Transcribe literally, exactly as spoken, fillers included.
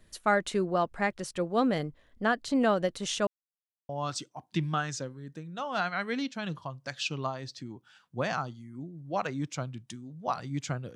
It's far too well-practiced a woman not to know that to show you optimize everything. No, I'm, I'm really trying to contextualize to where are you, what are you trying to do, what are you trying to